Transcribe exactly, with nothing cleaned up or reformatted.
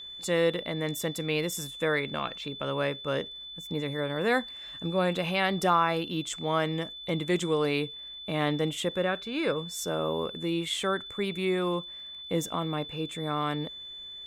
and then sent to me. This is very not cheap, by the way, but that's neither here nor there. I'm going to hand dye each one individually and then ship it out to you. So the shirt preview is on my Patreon.